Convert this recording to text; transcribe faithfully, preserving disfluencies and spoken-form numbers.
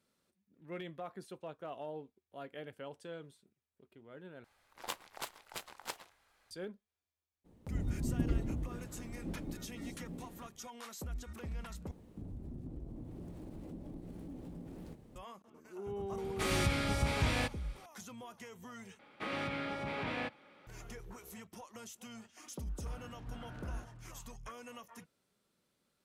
running back and stuff like that, all like N F L terms. Fucking word in it. Soon. Cause I might get rude. Get wet for your pot lunch stew. Still turning up on my block. Still earning off the